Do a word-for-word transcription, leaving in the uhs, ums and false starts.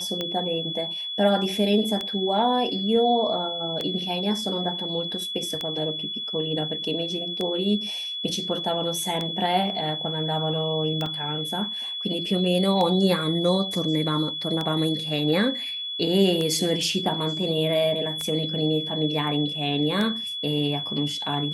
Assolutamente, però a differenza tua, io eh, in Kenya sono andata molto spesso quando ero più piccolina perché i miei genitori mi ci portavano sempre eh, quando andavano in vacanza, quindi più o meno ogni anno tornavamo, tornavamo in Kenya e sono riuscita a mantenere relazioni con i miei familiari in Kenya e a, conosc- a